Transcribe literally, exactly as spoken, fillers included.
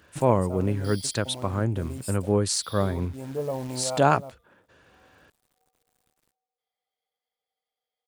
far when he heard steps behind him and a voice crying, "Stop!"